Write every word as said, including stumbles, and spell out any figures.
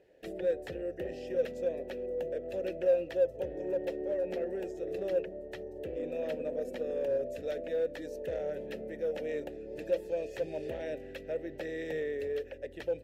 Better be shelter. I put it down, go buckle up upon my wrist alone. You know, I will never stop till I get this cash, bigger wins, bigger funds on my mind every day. I keep on